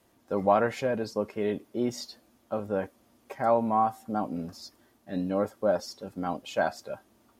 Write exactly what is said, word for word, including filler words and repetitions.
The watershed is located east of the Klamath Mountains and northwest of Mount Shasta.